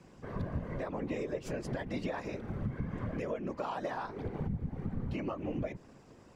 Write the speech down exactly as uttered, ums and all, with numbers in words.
त्या म्हणजे election strategy आहे. निवडणुका आल्या की मग मुंबईत